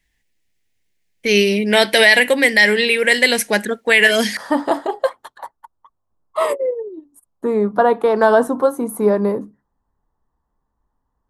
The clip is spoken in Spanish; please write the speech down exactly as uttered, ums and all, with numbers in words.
Sí, no, te voy a recomendar un libro, el de los cuatro acuerdos. Sí, para que no hagas suposiciones.